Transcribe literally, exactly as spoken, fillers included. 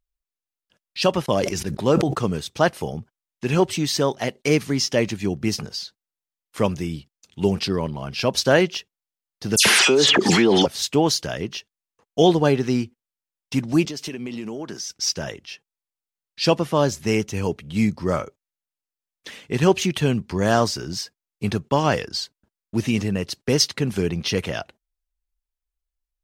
Shopify is the global commerce platform that helps you sell at every stage of your business, from the launch your online shop stage to the first real life store stage, all the way to the did we just hit a million orders stage. Shopify's there to help you grow. It helps you turn browsers into buyers with the internet's best converting checkout.